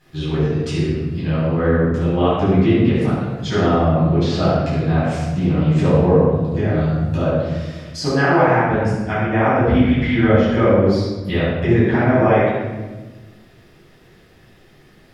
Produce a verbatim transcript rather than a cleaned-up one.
is with it too, you know, where a lot that we didn't get funded, sure. um, which sucked, and that, you know, you feel horrible. Yeah. Uh, but so now what happens? I mean, now the P P P rush goes. Yeah. Is it kind of like